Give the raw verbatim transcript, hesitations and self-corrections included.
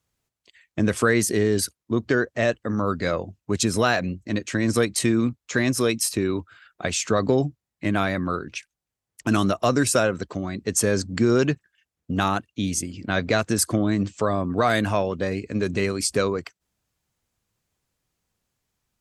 And the phrase is luctor et emergo, which is Latin, and it translate to, translates to I struggle and I emerge. And on the other side of the coin, it says good, not easy. And I've got this coin from Ryan Holiday in the Daily Stoic.